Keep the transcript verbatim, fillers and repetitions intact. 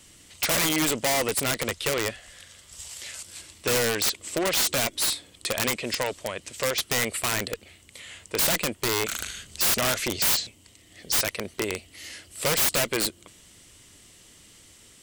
Trying to use a ball that's not going to kill you. There's four steps to any control point. The first being find it. The second B, snarfies. Second B. First step is